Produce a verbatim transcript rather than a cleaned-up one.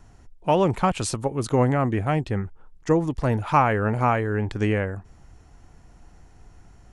all unconscious of what was going on behind him, drove the plane higher and higher into the air.